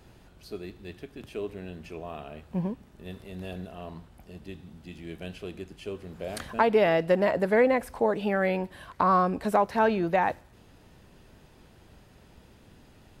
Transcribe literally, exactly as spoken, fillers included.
So they, they took the children in July, mm-hmm. and, and then um, did, did you eventually get the children back then? I did. The, ne the very next court hearing, because um, I'll tell you that